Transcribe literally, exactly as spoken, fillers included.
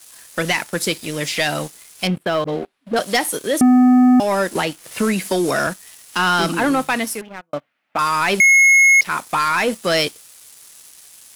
for that particular show. And so that's this hard, like three, four. Um, mm-hmm. I don't know if I necessarily have a five, top five, but